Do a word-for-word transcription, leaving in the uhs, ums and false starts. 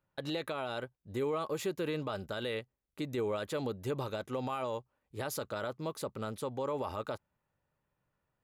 आदल्या काळार देवळां अशे तरेन बांदताले की देवळाच्या मध्यभागांतलो माळो ह्या सकारात्मक सपनांचो बरो वाहक आसतालो.